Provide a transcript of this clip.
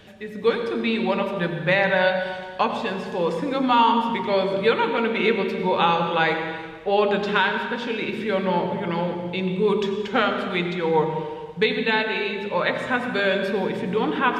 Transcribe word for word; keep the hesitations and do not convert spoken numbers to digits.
It's going to be one of the better options for single moms because you're not going to be able to go out like all the time, especially if you're not, you know, in good terms with your baby daddies or ex-husbands. So if you don't have